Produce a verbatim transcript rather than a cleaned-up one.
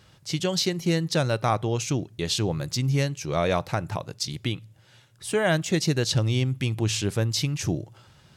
其中先天占了大多数，也是我们今天主要要探讨的疾病。虽然确切的成因并不十分清楚，